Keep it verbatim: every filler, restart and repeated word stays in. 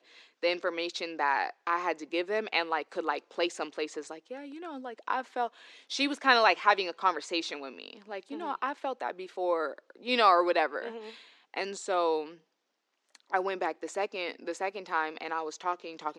the information that I had to give them, and like could like play some places like, yeah, you know, like I felt, she was kind of like having a conversation with me. Like, you mm-hmm. know, I felt that before, you know, or whatever. Mm-hmm. And so I went back the second, the second time, and I was talking, talking